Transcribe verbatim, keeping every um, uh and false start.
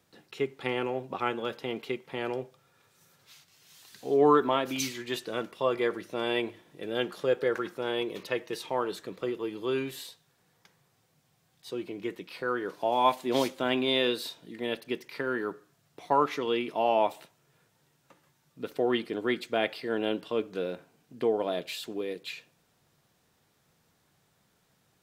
kick panel, behind the left-hand kick panel. Or it might be easier just to unplug everything and unclip everything and take this harness completely loose so you can get the carrier off. The only thing is you're going to have to get the carrier partially off before you can reach back here and unplug the door latch switch.